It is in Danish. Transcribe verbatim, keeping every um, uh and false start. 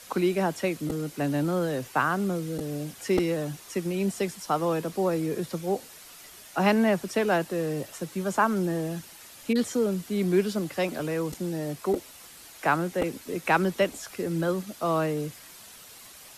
kollega har talt med blandt andet øh, faren med, øh, til, øh, til den ene seksogtredive-årige, der bor i Østerbro. Og han øh, fortæller, at øh, altså, de var sammen øh, hele tiden. De mødtes omkring at lave sådan øh, god gammeldag, gammeldansk mad. Og, øh,